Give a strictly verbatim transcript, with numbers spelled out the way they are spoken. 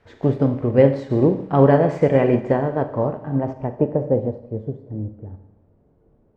l'excurs d'on prové el suro haurà de ser realitzada d'acord amb les pràctiques de gestió sostenible.